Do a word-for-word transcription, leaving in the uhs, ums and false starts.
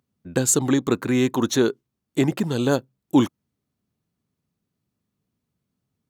ഡസംബ്ലി പ്രക്രിയയെക്കുറിച്ച് എനിക്ക് നല്ല ഉൽ